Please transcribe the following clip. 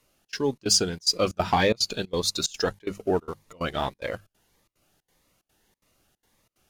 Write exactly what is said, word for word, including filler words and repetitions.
cultural dissonance of the highest and most destructive order going on there.